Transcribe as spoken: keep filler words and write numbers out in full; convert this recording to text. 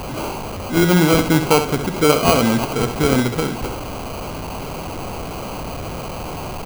even waiting for particular elements to appear in the page.